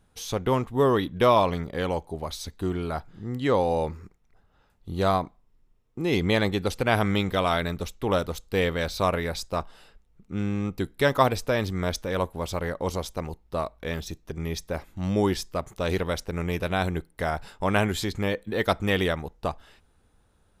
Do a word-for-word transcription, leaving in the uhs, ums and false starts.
Don't Worry Darling-elokuvassa kyllä. Joo. Ja niin, mielenkiintoista nähdä minkälainen tosta tulee tosta T V-sarjasta. Mm, tykkään kahdesta ensimmäisestä elokuvasarjan osasta, mutta en sitten niistä muista, tai hirveästi en ole niitä nähnytkään. Olen nähnyt siis ne ekat neljä, mutta